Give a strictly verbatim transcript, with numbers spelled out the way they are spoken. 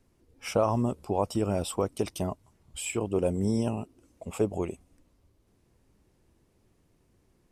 Charme pour attirer à soi quelqu'un, sûr de la myrrhe qu'on fait brûler.